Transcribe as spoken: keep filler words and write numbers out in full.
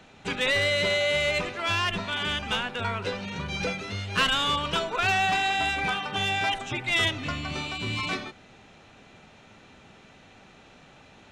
today to try to find my darling. I don't know where on earth she can be.